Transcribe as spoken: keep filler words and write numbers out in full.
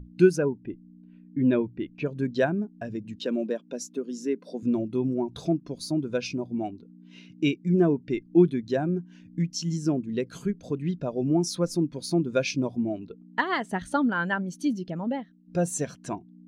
deux A O P. Une A O P cœur de gamme, avec du camembert pasteurisé provenant d'au moins trente pour cent de vaches normandes. Et une A O P haut de gamme, utilisant du lait cru produit par au moins soixante pour cent de vaches normandes. Ah, ça ressemble à un armistice du camembert. Pas certain.